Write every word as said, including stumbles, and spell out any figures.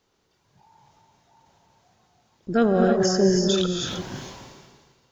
Давай, солнышко.